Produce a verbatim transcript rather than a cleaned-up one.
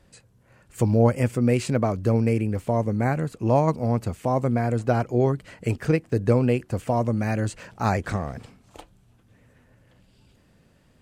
For more information about donating to Father Matters, log on to father matters dot org and click the Donate to Father Matters icon.